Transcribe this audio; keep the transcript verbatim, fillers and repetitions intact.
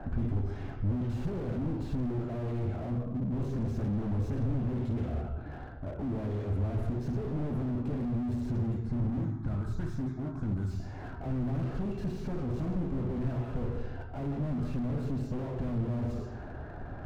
people return to a, I was going to say normal, say regular uh, way of life. It's a bit more than getting used to the, to the lockdown, especially Aucklanders are likely to struggle. Some people have been out for eight months, you know, since the lockdown was